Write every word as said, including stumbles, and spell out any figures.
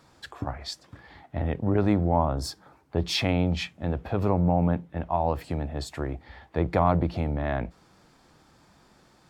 Christ. And it really was the change and the pivotal moment in all of human history that God became man.